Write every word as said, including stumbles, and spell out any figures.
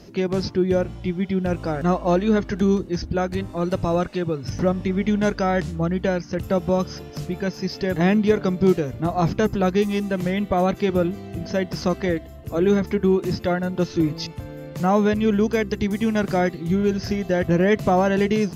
cables to your T V tuner card. Now all you have to do is plug in all the power cables from T V tuner card, monitor, set-top box, speaker system and your computer. Now after plugging in the main power cable inside the socket, all you have to do is turn on the switch. Now when you look at the T V tuner card, you will see that the red power L E D is